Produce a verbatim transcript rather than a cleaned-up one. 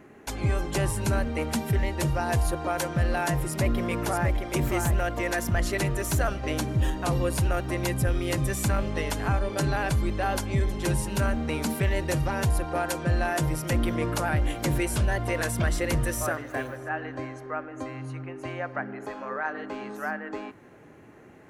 You're just nothing, feeling the vibes, a part of my life, it's making me cry. It's making me if cry. It's nothing, I smash it into something. I was nothing, you turn me into something. Out of my life without you, just nothing. Feeling the vibes, a part of my life, it's making me cry. If it's nothing, I smash it into something. All these promises, you can see I practice immoralities, morality.